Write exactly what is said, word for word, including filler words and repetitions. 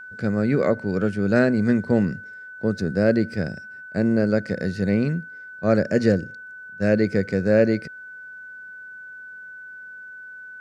كما يؤك رجلان منكم قلت ذلك أن لك أجرين قال أجل ذلك كذلك